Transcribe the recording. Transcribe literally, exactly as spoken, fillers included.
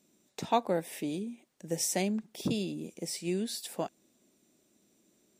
Topography, the same key is used for